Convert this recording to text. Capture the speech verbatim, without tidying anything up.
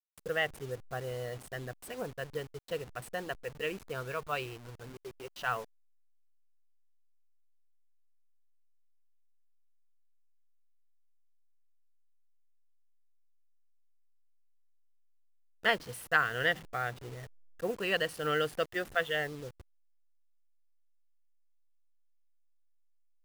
estroversi per fare stand up. Sai quanta gente c'è che fa stand up, è bravissima, però poi non, non gli devi dire ciao. Eh, ci sta, non è facile. Comunque io adesso non lo sto più facendo.